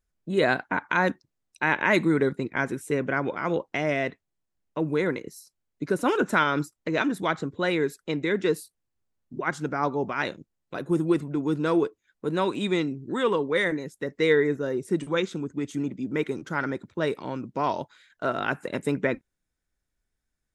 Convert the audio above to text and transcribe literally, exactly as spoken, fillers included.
Yeah, I, I I agree with everything Isaac said, but I will I will add awareness, because some of the times, like, I'm just watching players and they're just watching the ball go by them, like with with with no with no even real awareness that there is a situation with which you need to be making trying to make a play on the ball. Uh, I, th- I think back